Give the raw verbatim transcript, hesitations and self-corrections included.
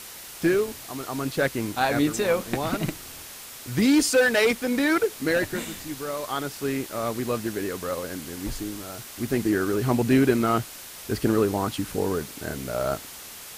Two. I'm, I'm unchecking. Uh, me too. One. one. The Sir Nathan, dude. Merry Christmas to you, bro. Honestly, uh, we loved your video, bro, and, and we seem uh, we think that you're a really humble dude, and uh, this can really launch you forward. And uh,